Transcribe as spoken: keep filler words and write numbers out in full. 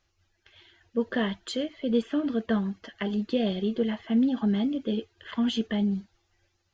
Boccace fait descendre Dante Alighieri de la famille romaine des Frangipani.